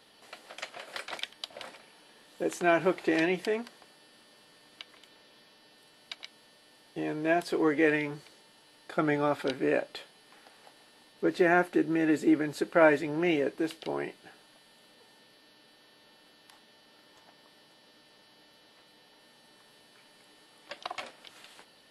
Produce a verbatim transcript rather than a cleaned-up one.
that's not hooked to anything. And that's what we're getting coming off of it. Which I have to admit is even surprising me at this point.